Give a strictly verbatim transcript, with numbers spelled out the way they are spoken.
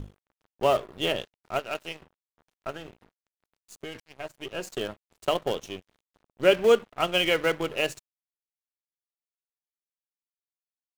Well, yeah, I, I think, I think Spiritomb has to be S tier. Teleports you. Redwood, I'm gonna go Redwood S tier.